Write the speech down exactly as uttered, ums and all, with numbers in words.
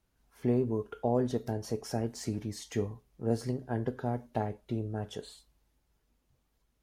Flair worked All Japan's Excite Series tour, wrestling undercard tag team matches.